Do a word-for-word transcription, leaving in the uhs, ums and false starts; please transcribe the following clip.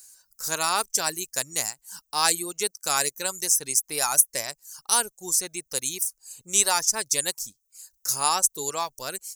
खराब चाल्ली कन्नै आयोजत कार्यक्रम दे सरिस्ते आस्तै हर कुसै दी तरीफ निराशाजनक ही, खास तौरा पर